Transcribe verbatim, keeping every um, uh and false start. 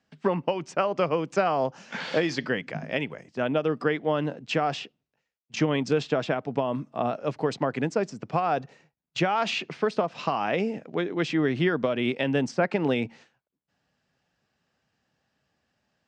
from hotel to hotel. He's a great guy. Anyway, another great one. Josh joins us. Josh Applebaum, uh, of course, Market Insights is the pod. Josh, first off, hi. W- wish you were here, buddy. And then secondly,